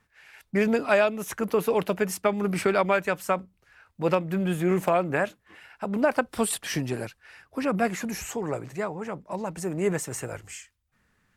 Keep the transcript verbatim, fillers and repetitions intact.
Birinin ayağında sıkıntı olsa ortopedist ben bunu bir şöyle ameliyat yapsam bu adam dümdüz yürür falan der. Ha, bunlar tabii pozitif düşünceler. Hocam belki şunu şu sorulabilir. Ya hocam Allah bize niye vesvese vermiş?